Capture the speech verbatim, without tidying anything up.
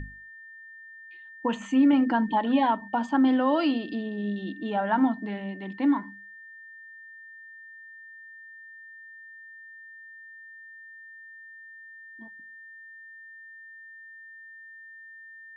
Pues sí, me encantaría. Pásamelo y, y- y hablamos de- del tema.